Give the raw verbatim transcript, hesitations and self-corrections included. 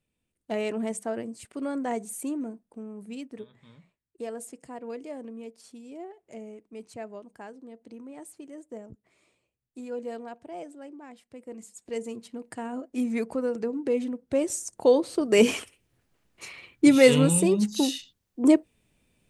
Aí era um restaurante, tipo, no andar de cima, com um vidro. Uhum. E elas ficaram olhando, minha tia, eh, minha tia-avó, no caso, minha prima e as filhas dela. E olhando lá pra eles, lá embaixo, pegando esses presentes no carro. E viu quando ela deu um beijo no pescoço dele. E mesmo assim, tipo, Gente,